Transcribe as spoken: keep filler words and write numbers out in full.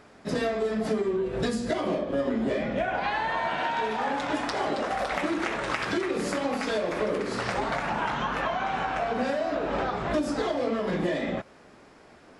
Tell them to discover Birmingham. Yeah. Discover. Do, do the soft sell first. Okay? Discover Birmingham.